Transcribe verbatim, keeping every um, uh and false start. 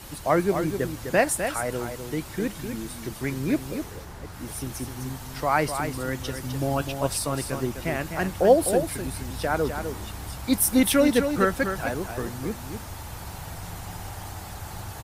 is arguably the best title they could use to bring new players, since it tries to merge as much of Sonic as they can and also introducing Shadow Dimensions. It's literally the perfect title for a new